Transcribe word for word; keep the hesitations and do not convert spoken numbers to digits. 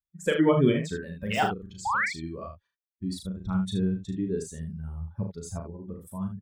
thanks to everyone who answered, and thanks yeah. to the participants who uh, who spent the time to to do this and uh, helped us have a little bit of fun.